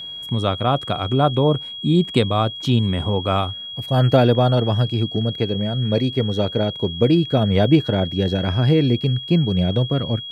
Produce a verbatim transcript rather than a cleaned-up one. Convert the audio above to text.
मुज़ाकरात का अगला दौर ईद के बाद चीन में होगा। अफ़गान तालिबान और वहाँ की हुकूमत के दरमियान मरी के मुज़ाकरात को बड़ी कामयाबी करार दिया जा रहा है, लेकिन किन बुनियादों पर और